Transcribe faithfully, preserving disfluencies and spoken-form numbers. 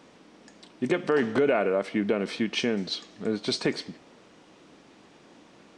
You get very good at it after you've done a few chins. It just takes